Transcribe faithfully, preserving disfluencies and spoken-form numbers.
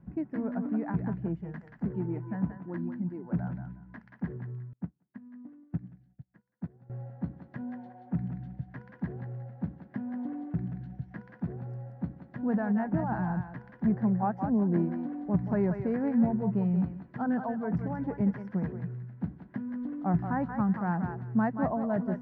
Go through a few applications to give you a sense of what you can do with them. With our Nebula app, you can watch a movie or play your favorite mobile game on an over two hundred inch screen. Our high-contrast micro OLED display